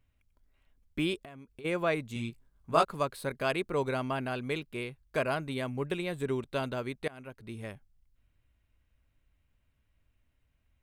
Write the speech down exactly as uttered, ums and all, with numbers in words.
ਪੀਐੱਮਏਵਾਈਜੀ ਵੱਖ ਵੱਖ ਸਰਕਾਰੀ ਪ੍ਰੋਗਰਾਮਾਂ ਨਾਲ ਮਿਲ ਕੇ ਘਰਾਂ ਦੀਆਂ ਮੁੱਢਲੀਆਂ ਜ਼ਰੂਰਤਾਂ ਦਾ ਵੀ ਧਿਆਨ ਰੱਖਦੀ ਹੈ।